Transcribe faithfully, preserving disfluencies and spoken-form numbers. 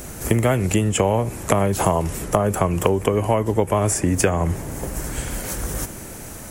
點解唔見咗大潭大潭道對開嗰個巴士站？